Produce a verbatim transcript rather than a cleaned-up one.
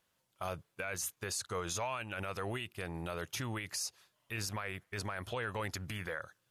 uh, as this goes on, another week and another two weeks, is my is my employer going to be there?